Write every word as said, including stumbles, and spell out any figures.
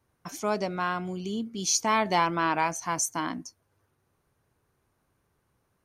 افراد معمولی بیشتر در معرض هستند.